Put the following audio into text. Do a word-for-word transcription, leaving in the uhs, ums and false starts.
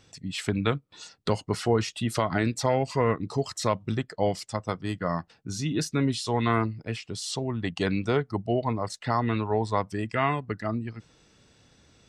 wie ich finde. Doch bevor ich tiefer eintauche, ein kurzer Blick auf Tata Vega. Sie ist nämlich so eine echte Soul-Legende. Geboren als Carmen Rosa Vega, begann ihre